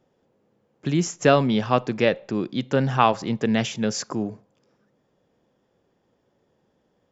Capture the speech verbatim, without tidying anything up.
please tell me how to get to EtonHouse International School